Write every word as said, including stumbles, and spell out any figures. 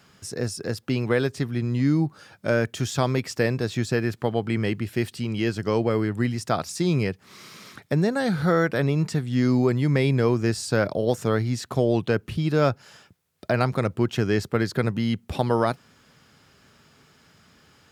As, as being relatively new uh, to some extent, as you said, it's probably maybe fifteen years ago where we really start seeing it. And then I heard an interview, and you may know this uh, author. He's called uh, Peter, and I'm going to butcher this, but it's going to be Pomerat.